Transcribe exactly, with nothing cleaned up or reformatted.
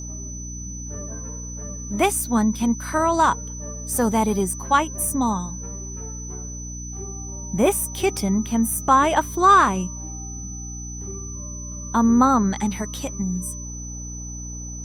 This one can curl up so that it is quite small. This kitten can spy a fly. A mom and her kittens.